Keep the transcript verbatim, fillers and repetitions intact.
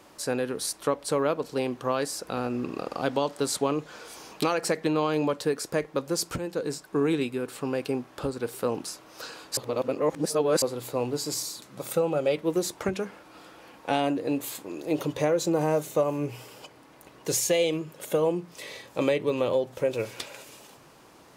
and it dropped so rapidly in price, and I bought this one not exactly knowing what to expect, but this printer is really good for making positive films. But I've been positive film. This is the film I made with this printer, and in in comparison I have um, the same film I made with my old printer.